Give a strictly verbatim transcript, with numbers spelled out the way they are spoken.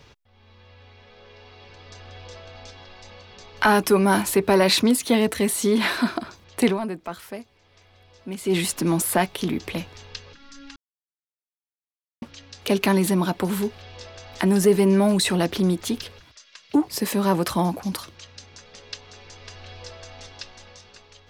Ah Thomas, c'est pas la chemise qui rétrécit. T'es loin d'être parfait. Mais c'est justement ça qui lui plaît. Quelqu'un les aimera pour vous, à nos événements ou sur l'appli mythique. Où se fera votre rencontre ?